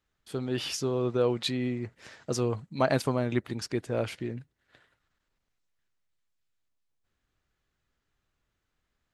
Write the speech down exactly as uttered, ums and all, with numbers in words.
Für mich so der O G, also mein, eins von meinen Lieblings-G T A-Spielen.